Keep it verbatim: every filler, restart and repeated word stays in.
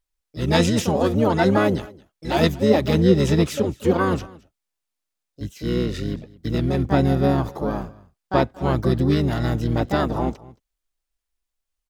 Les nazis sont revenus en Allemagne. La F D a gagné les élections de Thuringe. Pitié, Gib, il n'est même pas neuf heures, quoi. Pas de point Godwin un lundi matin de rentre.